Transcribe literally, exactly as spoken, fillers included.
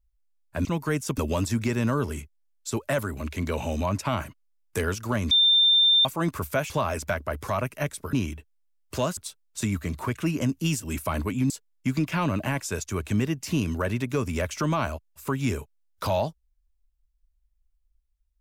And no grade support, the ones you get in early, so everyone can go home on time. There's Grainger, offering professional supplies backed by product expert need. Plus, so you can quickly and easily find what you need, you can count on access to a committed team ready to go the extra mile for you. Call